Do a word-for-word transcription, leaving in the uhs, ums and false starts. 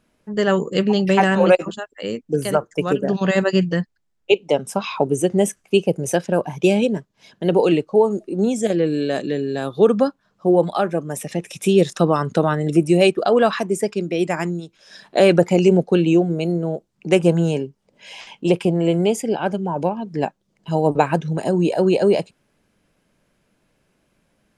حد لو ابنك بعيد حد عنك او قريب. مش عارفه ايه، دي كانت بالظبط برضه كده. مرعبه جدا. جدا صح، وبالذات ناس كتير كانت مسافره واهليها هنا. ما انا بقول لك هو ميزه لل... للغربه، هو مقرب مسافات كتير طبعا طبعا. الفيديوهات، او لو حد ساكن بعيد عني آه بكلمه كل يوم منه، ده جميل. لكن للناس اللي قاعده مع بعض لا، هو بعدهم قوي قوي قوي.